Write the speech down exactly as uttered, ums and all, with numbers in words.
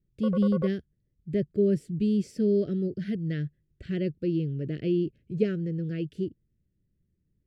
T. V. ꯗ "ꯗ Cosby ꯁꯣ" ꯑꯃꯨꯛ ꯍꯟꯅ ꯊꯥꯔꯛꯄ ꯌꯦꯡꯕꯗ ꯑꯩ ꯌꯥꯝꯅ ꯅꯨꯡꯉꯥꯏꯈꯤ꯫